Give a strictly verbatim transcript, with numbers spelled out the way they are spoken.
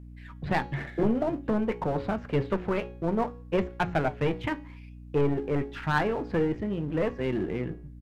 O sea, un montón de cosas, que esto fue, uno es hasta la fecha, el, el trial, se dice en inglés, el, el,